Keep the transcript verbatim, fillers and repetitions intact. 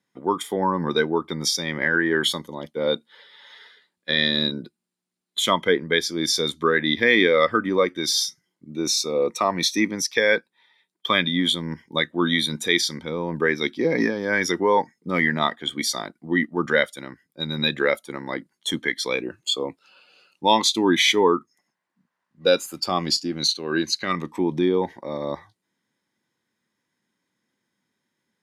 works for him, or they worked in the same area or something like that. And Sean Payton basically says, Brady, hey, uh, I heard you like this this uh, Tommy Stevens cat. Plan to use him like we're using Taysom Hill. And Brady's like, yeah, yeah, yeah. He's like, well, no, you're not, because we signed. We, we're drafting him. And then they drafted him like two picks later. So long story short, that's the Tommy Stevens story. It's kind of a cool deal. Uh,